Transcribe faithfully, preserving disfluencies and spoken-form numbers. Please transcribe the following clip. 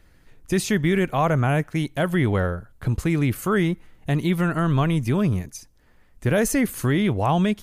Distribute it automatically everywhere, completely free, and even earn money doing it. Did I say free while making